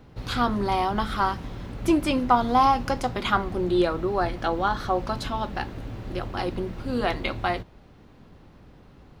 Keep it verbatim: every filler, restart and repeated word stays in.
ทำแล้วนะคะจริงๆตอนแรกก็จะไปทำคนเดียวด้วยแต่ว่าเขาก็ชอบแบบเดี๋ยวไปเป็นเพื่อนเดี๋ยวไป